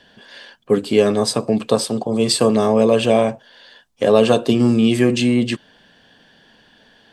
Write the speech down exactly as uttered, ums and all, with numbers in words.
Porque a nossa computação convencional, ela já, ela já tem um nível de, de